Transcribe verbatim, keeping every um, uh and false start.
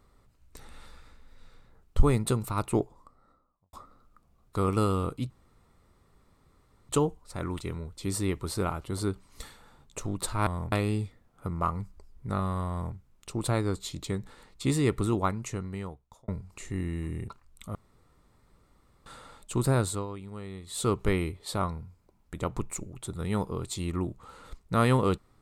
拖延症发作，隔了一周才录节目，其实也不是啦，就是出差很忙。那出差的期间，其实也不是完全没有空去。呃、出差的时候，因为设备上比较不足，只能用耳机录。那用耳